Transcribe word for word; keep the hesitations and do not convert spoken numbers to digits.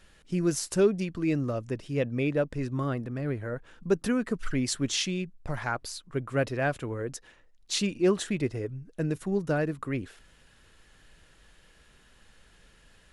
He was so deeply in love that he had made up his mind to marry her, but through a caprice which she, perhaps, regretted afterwards, she ill-treated him, and the fool died of grief.